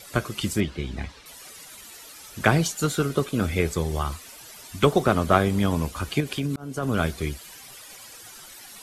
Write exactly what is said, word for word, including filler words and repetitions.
く気づいていない。外出する時の平蔵は、どこかの大名の下級金満侍といっ